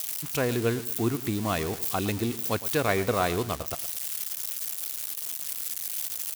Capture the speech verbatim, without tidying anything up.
ട്രയലുകൾ ഒരു ടീമായോ അല്ലെങ്കിൽ ഒറ്റ റൈഡറായോ നടത്താം.